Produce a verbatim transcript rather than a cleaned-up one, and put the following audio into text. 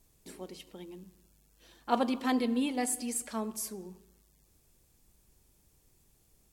vor dich bringen. Aber die Pandemie lässt dies kaum zu.